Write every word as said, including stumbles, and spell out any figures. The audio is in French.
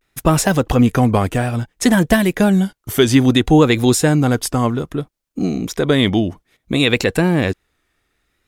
Vous pensez à votre premier compte bancaire, là. Tu sais, dans le temps à l'école, là, vous faisiez vos dépôts avec vos scènes dans la petite enveloppe, là. Hum, c'était bien beau. Mais avec le temps...